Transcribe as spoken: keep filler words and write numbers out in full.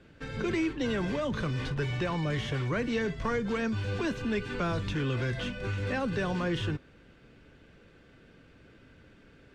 Good evening and welcome to the Dalmatian radio program with Nick Bartulovich. Our Dalmatian